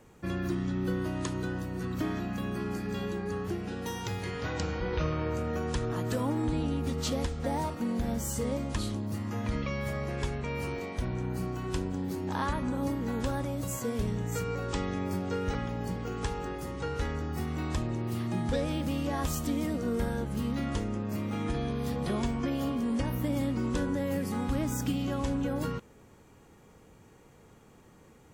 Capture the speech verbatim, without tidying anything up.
I don't need to check that message. I know what it says. Baby, I still love you. Don't mean nothing when there's whiskey on your